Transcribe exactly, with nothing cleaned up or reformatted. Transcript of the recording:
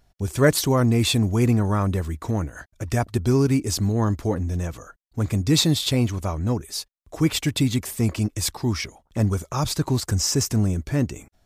With threats to our nation waiting around every corner, adaptability is more important than ever. When conditions change without notice, quick strategic thinking is crucial. And with obstacles consistently impending,